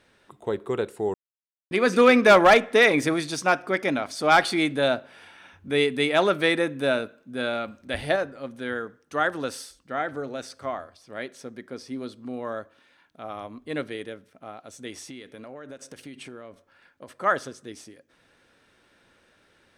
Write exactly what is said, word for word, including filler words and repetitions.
quite good at four. He was doing the right things. It was just not quick enough. So actually, the they they elevated the the the head of their driverless driverless cars, right? So because he was more um, innovative uh, as they see it, and or that's the future of of cars as they see it.